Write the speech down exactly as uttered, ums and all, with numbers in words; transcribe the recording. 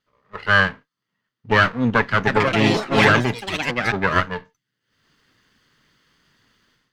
der Unterkategorie Reality zugeordnet.